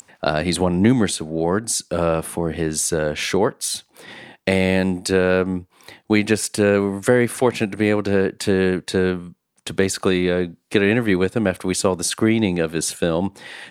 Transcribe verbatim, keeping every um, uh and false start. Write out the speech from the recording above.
Uh, he's won numerous awards uh, for his uh, shorts, and um, we just uh, were very fortunate to be able to to to to basically uh, get an interview with him after we saw the screening of his film.